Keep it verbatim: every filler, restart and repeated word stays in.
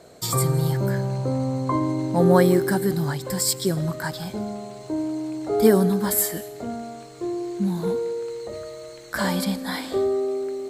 沈みゆく。思い浮かぶのは愛しき面影。手を伸ばす。もう帰れない。